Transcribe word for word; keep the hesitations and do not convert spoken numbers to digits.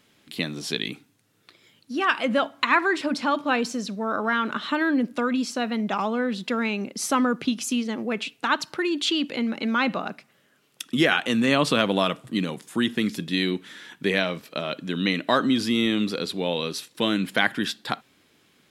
Kansas City. Yeah, the average hotel prices were around one hundred thirty-seven dollars during summer peak season, which that's pretty cheap in in my book. Yeah, and they also have a lot of, you know, free things to do. They have uh, their main art museums as well as fun factory st-